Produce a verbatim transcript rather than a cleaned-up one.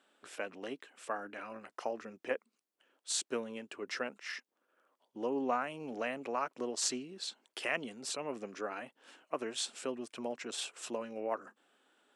fed lake far down in a cauldron pit, spilling into a trench, low-lying, landlocked little seas, canyons, some of them dry, others filled with tumultuous flowing water.